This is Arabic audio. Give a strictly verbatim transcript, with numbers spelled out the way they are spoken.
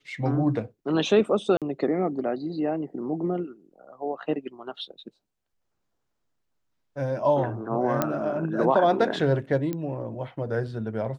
مش مم. موجودة. انا شايف اصلا ان كريم عبد العزيز يعني في المجمل هو خارج المنافسه اساسا. اه آه، يعني هو يعني انت ما لوحده عندكش يعني. غير كريم و- واحمد عز اللي بيعرفوا